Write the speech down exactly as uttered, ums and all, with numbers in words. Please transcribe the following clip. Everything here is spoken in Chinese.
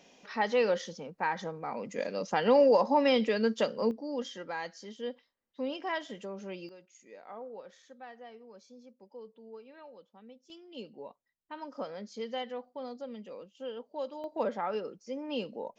怕这个事情发生吧。我觉得，反正我后面觉得整个故事吧，其实从一开始就是一个局，而我失败在于我信息不够多，因为我从来没经历过。他们可能其实在这混了这么久，是或多或少有经历过。